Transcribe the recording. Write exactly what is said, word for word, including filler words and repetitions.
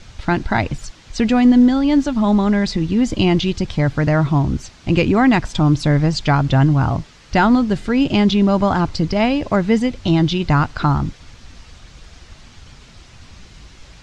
front price. So join the millions of homeowners who use Angie to care for their homes and get your next home service job done well. Download the free Angie mobile app today or visit Angie dot com.